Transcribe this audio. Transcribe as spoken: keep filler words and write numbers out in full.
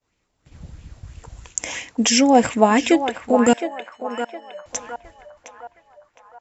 джой хватит угорать